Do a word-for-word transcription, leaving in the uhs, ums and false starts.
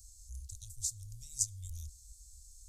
to offer some amazing new options.